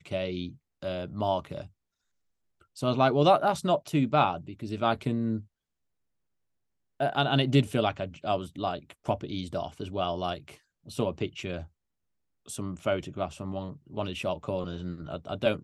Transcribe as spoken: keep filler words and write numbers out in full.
K uh, marker. So I was like, well, that that's not too bad, because if I can, and and it did feel like I I was like proper eased off as well. Like I saw a picture, some photographs from one one of the sharp corners, and I, I don't